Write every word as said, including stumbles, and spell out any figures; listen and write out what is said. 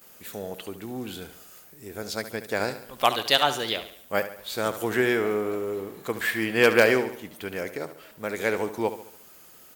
Ils font entre douze et vingt-cinq mètres carrés. On parle de terrasse d'ailleurs. Ouais, c'est un projet, euh, comme je suis né à Blériot, qui me tenait à cœur, malgré le recours